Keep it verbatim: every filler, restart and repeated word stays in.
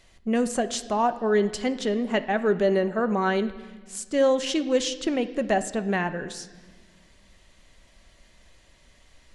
No such thought or intention had ever been in her mind. Still, she wished to make the best of matters.